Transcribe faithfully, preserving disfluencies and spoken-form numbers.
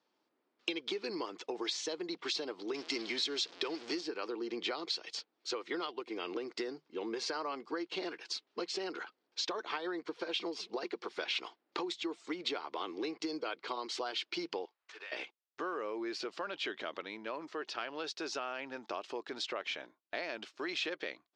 In a given month, over seventy percent of LinkedIn users don't visit other leading job sites. So if you're not looking on LinkedIn, you'll miss out on great candidates like Sandra. Start hiring professionals like a professional. Post your free job on linkedin.com slash people today. Burrow is a furniture company known for timeless design and thoughtful construction and free shipping,